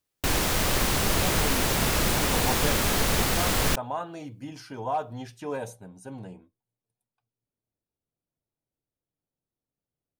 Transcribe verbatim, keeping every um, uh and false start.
Притаманний більший лад, ніж тілесним, земним.